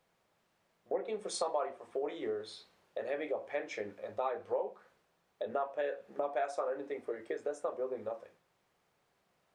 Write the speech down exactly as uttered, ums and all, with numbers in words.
Working for somebody for forty years and having a pension and die broke and not pay, not pass on anything for your kids, that's not building nothing.